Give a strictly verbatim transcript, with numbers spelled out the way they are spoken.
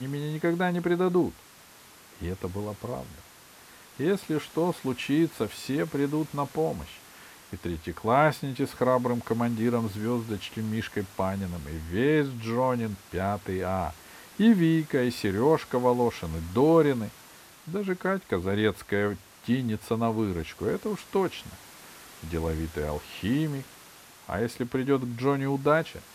Они меня никогда не предадут. И это была правда. Если что случится, все придут на помощь. И третьеклассники с храбрым командиром звездочки Мишкой Паниным, и весь Джонин пятый А, и Вика, и Сережка Волошин, и Дорины, даже Катька Зарецкая тянется на выручку, это уж точно. Деловитый алхимик. А если придет к Джонни удача,